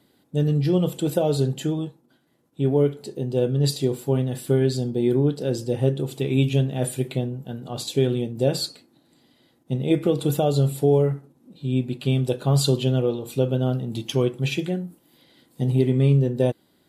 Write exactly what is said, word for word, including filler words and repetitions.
Then in June of two thousand two, he worked in the Ministry of Foreign Affairs in Beirut as the head of the Asian, African, and Australian desk. In April two thousand four, he became the Consul General of Lebanon in Detroit, Michigan, and he remained in that